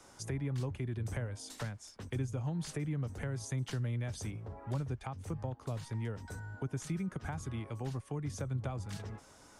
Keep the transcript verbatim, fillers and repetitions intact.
Stadium located in Paris, France. It is the home stadium of Paris Saint-Germain F C, one of the top football clubs in Europe, with a seating capacity of over forty-seven thousand.